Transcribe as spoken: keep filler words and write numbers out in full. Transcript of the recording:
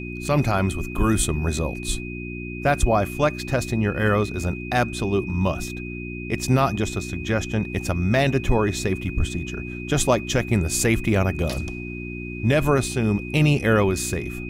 sometimes with gruesome results. That's why flex testing your arrows is an absolute must. It's not just a suggestion, it's a mandatory safety procedure, just like checking the safety on a gun. Never assume any arrow is safe.